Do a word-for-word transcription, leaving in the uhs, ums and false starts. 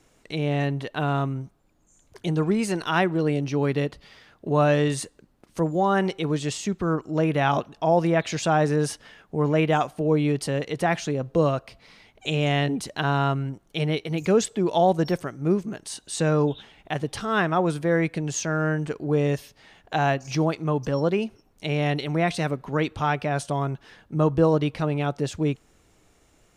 And um, and the reason I really enjoyed it was, for one, it was just super laid out. All the exercises were laid out for you. It's a, it's actually a book, and um, and it and it goes through all the different movements. So at the time, I was very concerned with uh, joint mobility, and and we actually have a great podcast on mobility coming out this week.